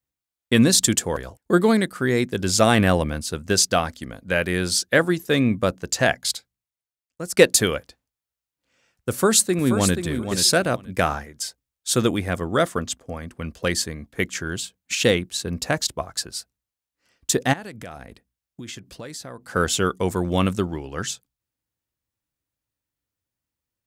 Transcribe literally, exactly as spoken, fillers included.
In this tutorial, we're going to create the design elements of this document, that is, everything but the text. Let's get to it. The first thing we want to do is set up guides so that we have a reference point when placing pictures, shapes, and text boxes. To add a guide, we should place our cursor over one of the rulers,